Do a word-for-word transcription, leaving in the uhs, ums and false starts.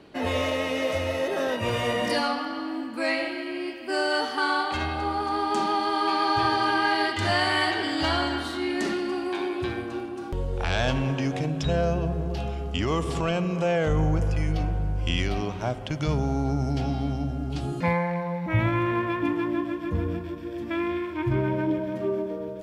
Don't break the heart that loves you. And you can tell your friend there with you, he'll have to go.